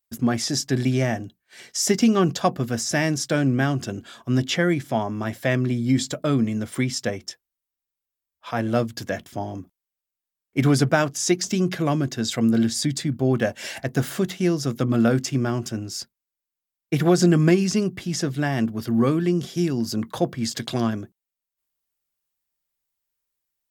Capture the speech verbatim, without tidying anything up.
with my sister Leanne, sitting on top of a sandstone mountain on the cherry farm my family used to own in the Free State. I loved that farm. It was about sixteen kilometers from the Lesotho border at the foothills of the Maloti Mountains. It was an amazing piece of land with rolling hills and koppies to climb.